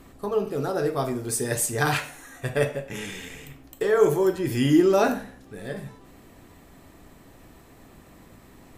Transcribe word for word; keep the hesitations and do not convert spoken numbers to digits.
Como eu não tenho nada a ver com a vida do C S A, eu vou de vila, né?